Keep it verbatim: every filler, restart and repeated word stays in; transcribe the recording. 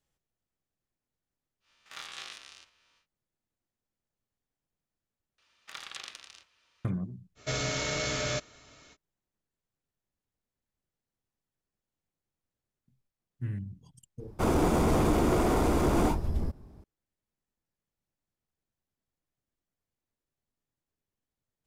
Tamam. Hmm.